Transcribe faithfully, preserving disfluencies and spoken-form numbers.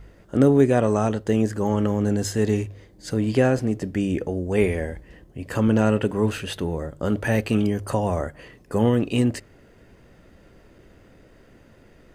I know we got a lot of things going on in the city, so you guys need to be aware when you're coming out of the grocery store, unpacking your car, going into